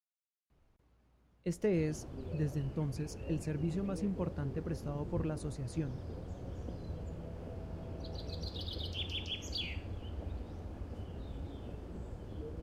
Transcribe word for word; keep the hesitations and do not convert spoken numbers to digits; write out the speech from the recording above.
Este es, desde entonces, el servicio más importante prestado por la asociación.